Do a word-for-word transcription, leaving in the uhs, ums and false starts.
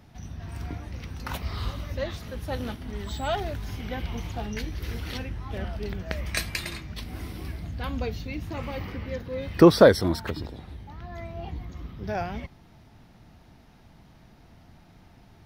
Все специально приезжают, сидят в остальных и смотрят, какая прелесть. Там большие собачки бегают. Ты у Сайсона сказал? Да.